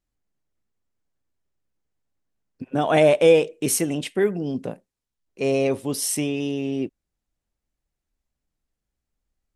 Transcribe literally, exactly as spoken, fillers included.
Não, é, é excelente pergunta. É, você